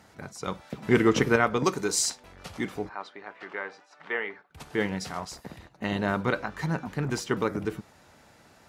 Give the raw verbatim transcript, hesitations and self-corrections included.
that. So we gotta go check that out. But look at this beautiful house we have here, guys. It's a very, very nice house. And uh, but I'm kind of, I'm kind of disturbed by like the different